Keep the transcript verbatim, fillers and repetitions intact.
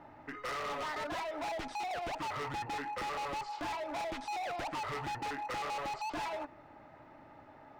I got a lightweight chick, the heavyweight ass, lightweight chick, the heavyweight ass.